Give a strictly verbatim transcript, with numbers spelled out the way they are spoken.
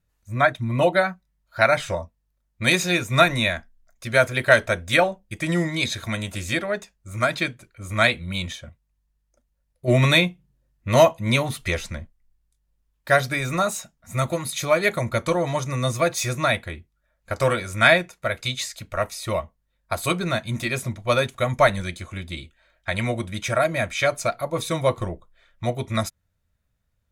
Знать много – хорошо. Но если знания тебя отвлекают от дел, и ты не умеешь их монетизировать, значит, знай меньше. Умный, но не успешный. Каждый из нас знаком с человеком, которого можно назвать всезнайкой, который знает практически про все. Особенно интересно попадать в компанию таких людей. Они могут вечерами общаться обо всем вокруг, могут нас